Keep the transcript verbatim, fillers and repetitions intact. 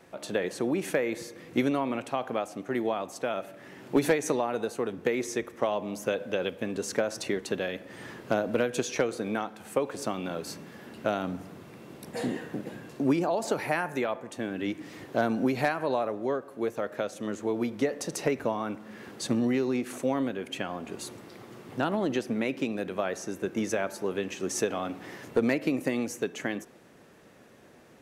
today. So we face, even though I'm going to talk about some pretty wild stuff, we face a lot of the sort of basic problems that, that have been discussed here today, uh, but I've just chosen not to focus on those. Um, we also have the opportunity, um, we have a lot of work with our customers where we get to take on some really formative challenges. Not only just making the devices that these apps will eventually sit on, but making things that trans